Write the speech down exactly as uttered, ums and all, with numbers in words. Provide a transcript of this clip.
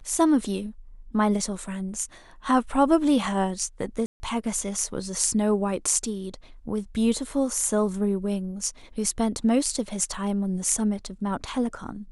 Some of you, my little friends, have probably heard that this Pegasus was a snow-white steed with beautiful silvery wings who spent most of his time on the summit of Mount Helicon,